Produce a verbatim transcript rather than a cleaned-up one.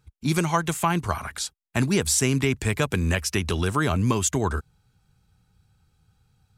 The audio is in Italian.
even hard-to-find products. And we have same-day pickup and next-day delivery on most orders.